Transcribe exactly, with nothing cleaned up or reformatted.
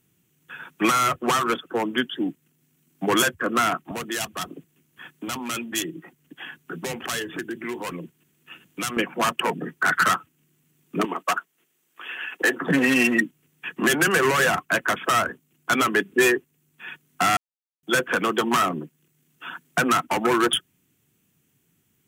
na one responded to Moleta na Modiaba na Monday the bonfire said the drew honor na me wato kakra na mapa enti me name lawyer ekasai ana me de uh letter no the man ana omo